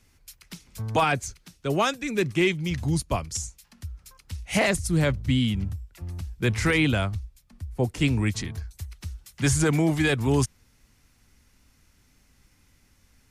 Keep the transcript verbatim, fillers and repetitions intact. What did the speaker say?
But the one thing that gave me goosebumps has to have been the trailer for King Richard. This is a movie that will